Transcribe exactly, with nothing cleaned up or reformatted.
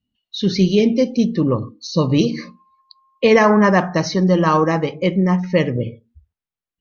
Su siguiente título, "So Big", era una adaptación de la obra de Edna Ferber.